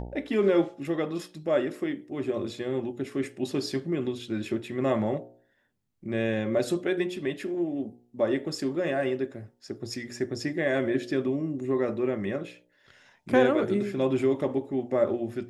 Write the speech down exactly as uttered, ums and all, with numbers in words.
É aquilo, né? O jogador do Bahia foi, pô, Jean Jean Lucas foi expulso aos cinco minutos, né? Deixou o time na mão, né? Mas surpreendentemente o Bahia conseguiu ganhar ainda, cara. Você consegue, você consegue ganhar mesmo tendo um jogador a menos, né? Caramba, Mas no e final do jogo acabou que o, Ba- o, Vi-